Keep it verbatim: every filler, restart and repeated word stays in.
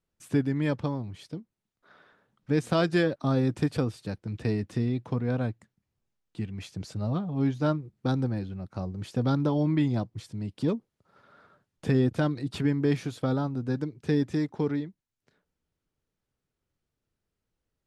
istediğimi yapamamıştım. Ve sadece A Y T çalışacaktım. T Y T'yi koruyarak girmiştim sınava. O yüzden ben de mezuna kaldım. İşte ben de on bin yapmıştım ilk yıl. T Y T'm iki bin beş yüz falandı, dedim T Y T'yi koruyayım.